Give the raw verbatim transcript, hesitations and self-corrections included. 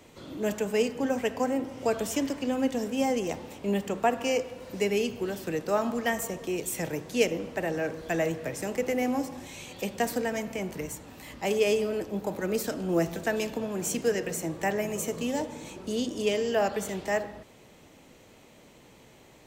Nuestros vehículos recorren cuatrocientos kilómetros día a día y nuestro parque de vehículos, sobre todo ambulancias que se requieren para la, para la dispersión que tenemos, está solamente en tres. Ahí hay un, un compromiso nuestro también como municipio de presentar la iniciativa y, y él lo va a presentar